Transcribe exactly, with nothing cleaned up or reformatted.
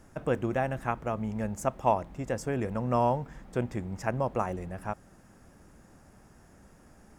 เปิดดูได้นะครับเรามีเงินซัพพอร์ตที่จะช่วยเหลือน้องๆจนถึงชั้นม.ปลายเลยนะครับ